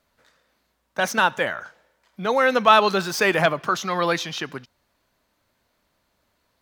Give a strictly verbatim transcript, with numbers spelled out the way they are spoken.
That's not there. Nowhere in the Bible does it say to have a personal relationship with Jesus.